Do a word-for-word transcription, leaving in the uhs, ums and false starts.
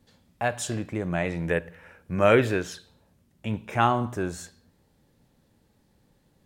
absolutely amazing that Moses encounters